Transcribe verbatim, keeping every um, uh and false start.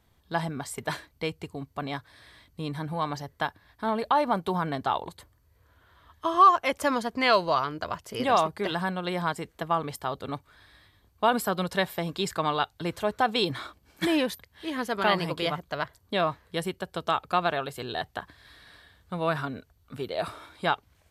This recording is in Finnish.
lähemmäs sitä deittikumppania, niin hän huomasi, että hän oli aivan tuhannen taulut. Aha, että semmoiset neuvoa antavat siitä Joo, sitten. Kyllä. Hän oli ihan sitten valmistautunut, valmistautunut treffeihin kiskomalla litroittain viinaa. Niin just, ihan semmoinen niin kuin viehättävä. Joo, ja sitten tota, kaveri oli silleen, että no voihan video. Ja